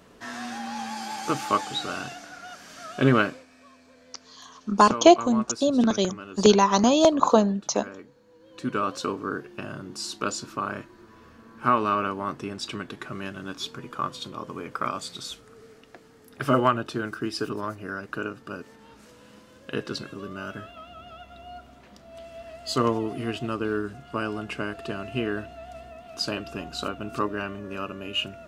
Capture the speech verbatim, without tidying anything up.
The fuck was that? Anyway. بركة كنت من غير ذي لعنين كنت. Two dots over and specify how loud I want the instrument to come in, and it's pretty constant all the way across. Just if I wanted to increase it along here, I could have, but it doesn't really matter. So here's another violin track down here. Same thing. So I've been programming the automation.